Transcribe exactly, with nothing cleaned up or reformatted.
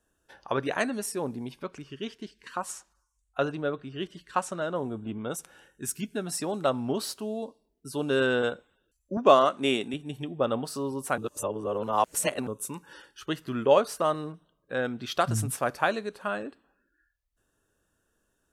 Aber die eine Mission, die mich wirklich richtig krass, also die mir wirklich richtig krass in Erinnerung geblieben ist, es gibt eine Mission, da musst du so eine U-Bahn, nee, nicht, nicht eine U-Bahn, da musst du sozusagen eine A P C nutzen. Sprich, du läufst dann, ähm, die Stadt ist in zwei Teile geteilt.